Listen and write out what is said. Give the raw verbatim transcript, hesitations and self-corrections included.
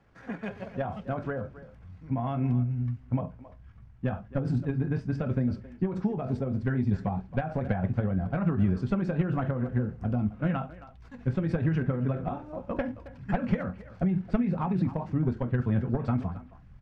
Yeah, now it's rare. Come on, come on. Yeah, no, this is this this type of thing is. You know what's cool about this though is it's very easy to spot. That's like bad. I can tell you right now. I don't have to review this. If somebody said, "Here's my code here," I'm done. No, you're not. If somebody said, "Here's your code," I'd be like, "Oh, okay." I don't care. I mean, somebody's obviously thought through this quite carefully, and if it works, I'm fine.